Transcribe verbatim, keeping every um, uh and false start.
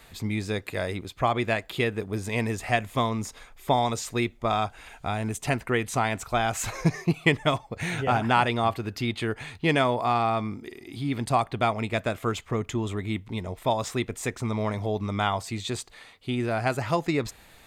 his music. Uh, he was probably that kid that was in his headphones falling asleep uh, uh, in his tenth grade science class, you know, yeah. uh, nodding off to the teacher. You know, um, he even talked about when he got that first Pro Tools where he'd, you know, fall asleep at six in the morning holding the mouse. He's just, he uh, has a healthy obsession